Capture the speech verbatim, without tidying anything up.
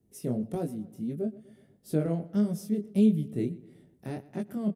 positive seront ensuite invités à accompagner